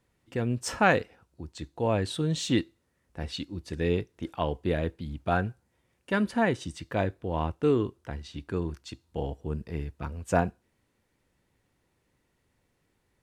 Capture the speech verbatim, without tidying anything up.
兼彩有一寡的损失，但是有一个伫后壁的避板。减彩是一届跋倒，但是阁有一部分的帮赞。